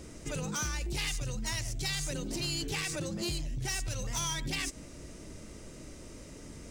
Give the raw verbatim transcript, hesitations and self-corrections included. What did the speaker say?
Capital I, capital S, capital T, capital E, capital R, capital